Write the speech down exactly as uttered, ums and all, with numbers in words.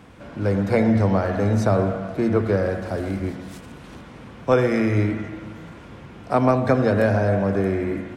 聆聽同埋領受基督嘅體血。我哋啱啱今日咧係我哋